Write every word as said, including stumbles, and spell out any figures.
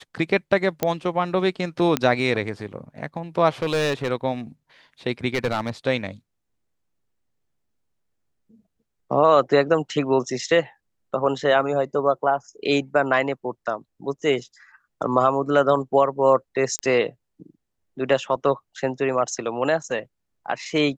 ক্রিকেটটাকে পঞ্চপাণ্ডবই কিন্তু জাগিয়ে রেখেছিল। এখন তো আসলে সেরকম সেই ক্রিকেটের আমেজটাই নাই। ও, তুই একদম ঠিক বলছিস রে। তখন সে আমি হয়তো বা ক্লাস এইট বা নাইনে পড়তাম, বুঝছিস। আর মাহমুদুল্লাহ তখন পর পর টেস্টে দুইটা শতক সেঞ্চুরি মারছিল, মনে আছে? আর সেই